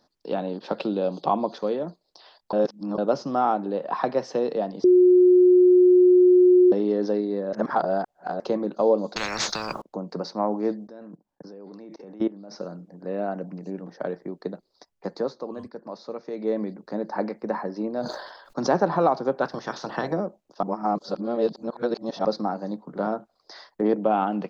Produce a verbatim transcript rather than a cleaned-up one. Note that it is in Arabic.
يعني بشكل متعمق شويه. آه، بسمع لحاجه سا يعني زي زي محقق كامل. اول ما طلع يا اسطى كنت بسمعه جدا، زي اغنيه قليل مثلا اللي هي انا ابن ليل ومش عارف ايه وكده. كانت يا اسطى الاغنيه دي كانت مؤثره فيا جامد، وكانت حاجه كده حزينه. كنت ساعتها الحاله العاطفيه بتاعتي مش احسن حاجه، فبسمع اغاني كلها. غير بقى عندك